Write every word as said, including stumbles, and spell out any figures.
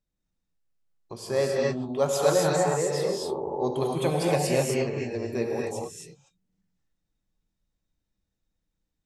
No sé, ¿tú, tú sueles hacer eso? ¿O tú escuchas música siempre, independientemente de cómo te sientes?